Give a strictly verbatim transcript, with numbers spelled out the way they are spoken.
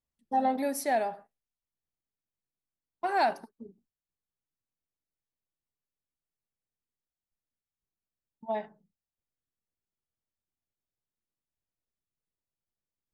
Tu parles anglais aussi alors? Ah, trop cool. Ouais.